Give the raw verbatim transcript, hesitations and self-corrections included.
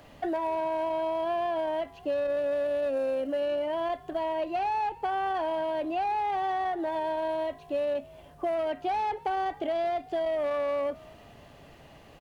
Мы от твоей паненочки хочем потрецов.